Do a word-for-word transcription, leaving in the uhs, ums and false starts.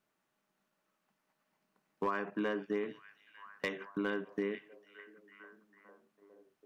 Y plus Z, X plus Z.